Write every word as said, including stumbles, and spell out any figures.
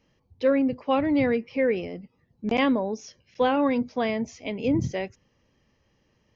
During the Quaternary period, mammals, flowering plants, and insects